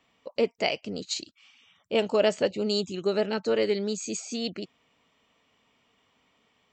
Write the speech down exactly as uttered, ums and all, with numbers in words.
e tecnici. E ancora Stati Uniti, il governatore del Mississippi